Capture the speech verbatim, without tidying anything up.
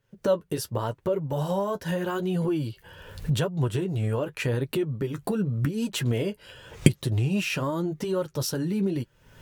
तब इस बात पर बहुत हैरानी हुई जब मुझे न्यूयॉर्क शहर के बिलकुल बीच में इतनी शांति और तसल्ली मिली।